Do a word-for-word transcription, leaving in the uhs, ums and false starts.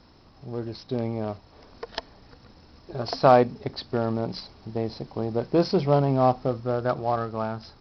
we're just doing a, a side experiments basically. But this is running off of uh, that water glass.